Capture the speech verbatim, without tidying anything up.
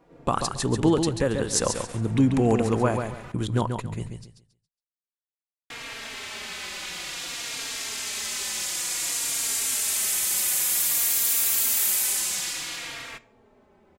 But until the bullet embedded itself in the blue board of the wagon, he was not convinced.